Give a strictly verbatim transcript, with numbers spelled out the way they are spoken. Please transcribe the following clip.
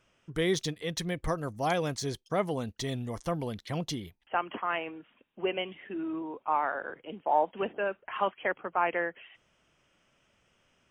based and intimate partner violence is prevalent in Northumberland County. Sometimes women who are involved with a healthcare provider